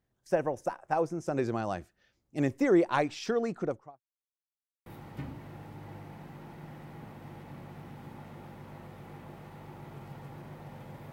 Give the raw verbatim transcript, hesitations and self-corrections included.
several th thousand Sundays in my life. And in theory, I surely could have crossed.